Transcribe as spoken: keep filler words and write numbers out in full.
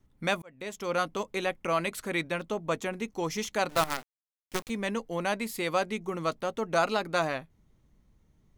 ਮੈਂ ਵੱਡੇ ਸਟੋਰਾਂ ਤੋਂ ਇਲੈਕਟ੍ਰੌਨਿਕਸ ਖ਼ਰੀਦਣ ਤੋਂ ਬਚਣ ਦੀ ਕੋਸ਼ਿਸ਼ ਕਰਦਾ ਹਾਂ ਕਿਉਂਕਿ ਮੈਨੂੰ ਉਹਨਾਂ ਦੀ ਸੇਵਾ ਦੀ ਗੁਣਵੱਤਾ ਤੋਂ ਡਰ ਲੱਗਦਾ ਹੈ।